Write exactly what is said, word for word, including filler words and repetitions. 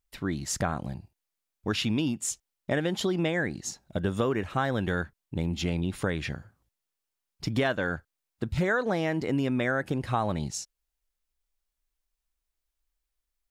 three Scotland, where she meets and eventually marries a devoted Highlander named Jamie Fraser. Together, the pair land in the American colonies.